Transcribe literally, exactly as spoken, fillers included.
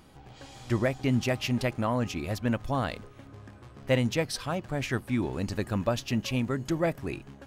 Direct injection technology has been applied that injects high-pressure fuel into the combustion chamber directly